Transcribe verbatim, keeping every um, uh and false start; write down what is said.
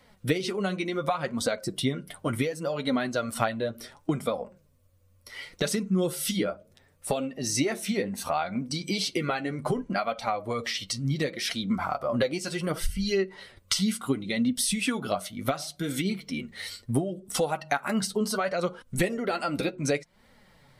Welche unangenehme Wahrheit muss er akzeptieren und wer sind eure gemeinsamen Feinde und warum? Das sind nur vier von sehr vielen Fragen, die ich in meinem Kundenavatar-Worksheet niedergeschrieben habe. Und da geht es natürlich noch viel tiefgründiger in die Psychografie. Was bewegt ihn? Wovor hat er Angst und so weiter. Also wenn du dann am dritten sechsten